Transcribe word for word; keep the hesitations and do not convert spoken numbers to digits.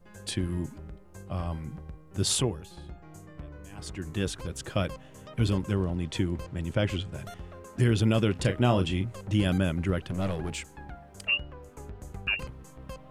to um, the source, that master disc that's cut. There, was a, there were only two manufacturers of that. There's another technology, D M M, direct to metal, which